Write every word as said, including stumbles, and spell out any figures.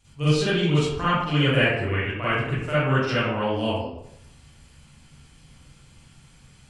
The city was promptly evacuated by the Confederate General Lovell.